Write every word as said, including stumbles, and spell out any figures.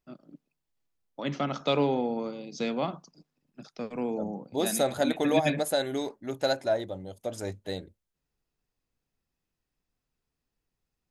وينفع نختاروا زي بعض؟ نختاروا بص، يعني هنخلي كل واحد مثلا له له ثلاث لعيبه انه يختار زي التاني.